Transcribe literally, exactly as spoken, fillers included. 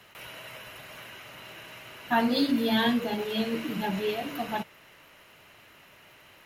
Ali, Jean, Daniel y Gabriel comparten